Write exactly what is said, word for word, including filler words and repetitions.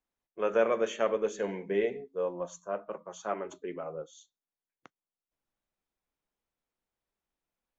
La terra deixava de ser un bé de l'Estat per passar a mans privades.